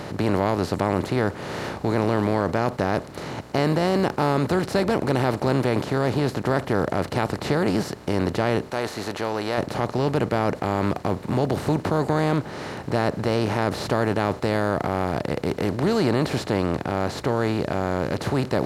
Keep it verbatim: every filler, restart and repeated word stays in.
be involved as a volunteer. We're going to learn more about that. And then um, third segment, we're going to have Glenn Van Cura. He is the Director of Catholic Charities in the Diocese of Joliet. Talk a little bit about um, a mobile food program that they have started out there. Uh, it, it really an interesting uh, story, uh, a tweet that